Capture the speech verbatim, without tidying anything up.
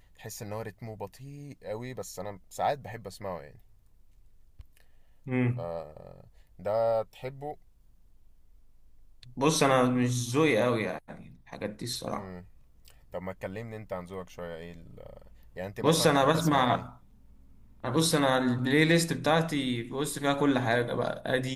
تحس ان هو رتمه بطيء قوي، بس انا ساعات بحب اسمعه يعني. امم آه ده تحبه؟ بص انا مش ذوقي قوي يعني الحاجات دي الصراحه. مم. طب ما تكلمني انت عن ذوقك شويه، ايه ال... يعني انت بص مثلا انا بتحب تسمع ايه؟ بسمع، بص انا البلاي ليست بتاعتي بص فيها كل حاجه بقى،